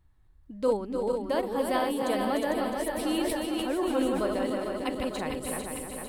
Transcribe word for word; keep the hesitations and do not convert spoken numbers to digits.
दोन दर हजारी जन्मदर स्थिर हळूहळू बदल अठ्ठेचाळीस.